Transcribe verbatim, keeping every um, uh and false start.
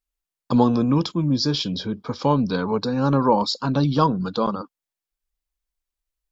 Among the notable musicians who had performed there were Diana Ross and a young Madonna.